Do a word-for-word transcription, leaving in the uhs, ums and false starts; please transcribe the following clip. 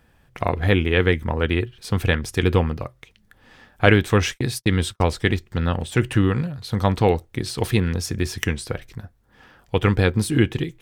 av hellige veggmalerier som fremstiller dommedag. Her utforskes de musikalske rytmene og strukturene som kan tolkes og finnes i disse kunstverkene, og trompetens uttrykk